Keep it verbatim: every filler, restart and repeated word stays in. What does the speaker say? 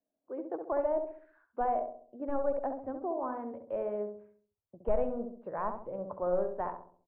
supported. But, you know, like a simple one is getting dressed in clothes that